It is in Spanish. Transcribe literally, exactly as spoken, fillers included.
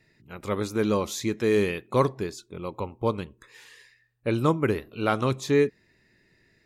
a través de los siete cortes que lo componen. El nombre, La Noche,